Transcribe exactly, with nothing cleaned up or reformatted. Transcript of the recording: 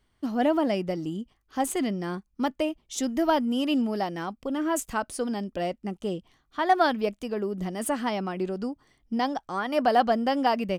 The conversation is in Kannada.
ಹೊರವಲಯದಲ್ಲಿ ಹಸಿರನ್ನ ಮತ್ತೆ ಶುದ್ಧವಾದ್ ನೀರಿನ್ ಮೂಲನ ಪುನಃ ಸ್ಥಾಪ್ಸೋ ನನ್ ಪ್ರಯತ್ನಕ್ಕೆ ಹಲವಾರು ವ್ಯಕ್ತಿಗಳು ಧನಸಹಾಯ ಮಾಡಿರೋದು ನಂಗ್ ಆನೆಬಲ ಬಂದಂಗಾಗಿದೆ.